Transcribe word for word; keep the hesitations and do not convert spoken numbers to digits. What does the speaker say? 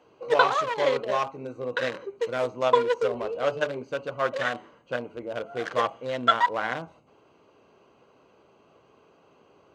claustrophobic locked in this little thing, but I was loving it so much. I was having such a hard time trying to figure out how to fake cough and not laugh.